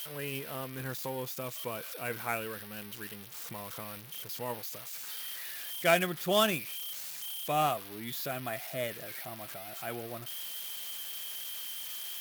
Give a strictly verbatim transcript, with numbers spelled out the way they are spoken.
um, in her solo stuff, but I highly recommend reading Kamala Khan, just Marvel stuff. Guy number twenty. Bob, will you sign my head at Comic-Con? I will want to...